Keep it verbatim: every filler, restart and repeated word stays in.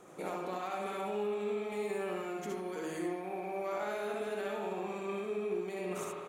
أطعمهم من جوع وآمنهم من خوف